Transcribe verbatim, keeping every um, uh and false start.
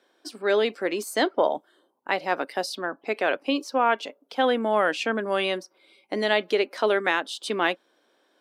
It's really pretty simple. I'd have a customer pick out a paint swatch, Kelly Moore or Sherman-Williams, and then I'd get it color matched to my